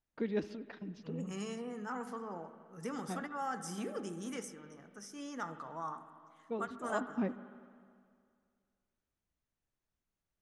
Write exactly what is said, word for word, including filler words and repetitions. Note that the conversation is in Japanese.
クリアする感じで。ねえ、なるほど。でもそれはい。は自由でいいですよね。私なんかは、そうです割となんか、かはい。